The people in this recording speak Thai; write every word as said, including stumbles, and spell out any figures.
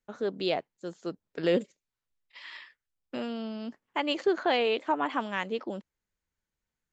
ก็คือเบียดสุดๆไปเลยอืมอันนี้คือเคยเข้ามาทำงานที่กรุง